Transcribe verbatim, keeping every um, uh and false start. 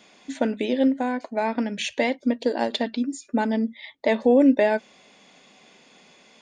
von Werenwag waren im Spätmittelalter Dienstmannen der Hohen Berg